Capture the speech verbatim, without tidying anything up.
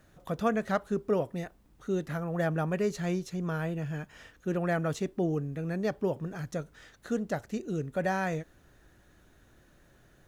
ขอโทษนะครับคือปลวกเนี่ยคือทางโรงแรมเราไม่ได้ใช้ใช้ไม้นะฮะคือโรงแรมเราใช้ปูนดังนั้นเนี่ยปลวกมันอาจจะขึ้นจากที่อื่นก็ได้